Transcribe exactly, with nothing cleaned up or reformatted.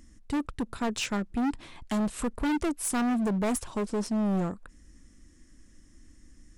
took to card sharping, and frequented some of the best hotels in New York.